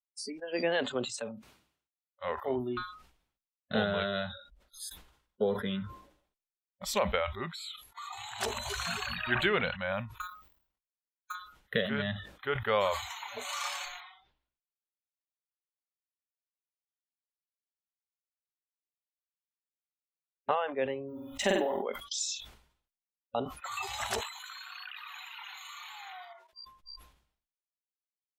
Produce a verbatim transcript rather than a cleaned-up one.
See that again at twenty-seven. Oh, cool. Holy. Uh, fourteen. That's not bad, Boogs. You're doing it, man. Okay, good, man. Good gob. I'm getting ten more whips. Fun.